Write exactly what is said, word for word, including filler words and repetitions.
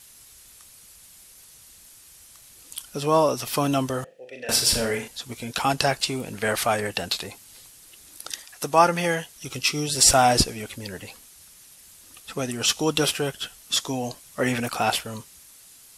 as well as a phone number will be necessary so we can contact you and verify your identity. At the bottom here, you can choose the size of your community. So whether you're a school district, school, or even a classroom,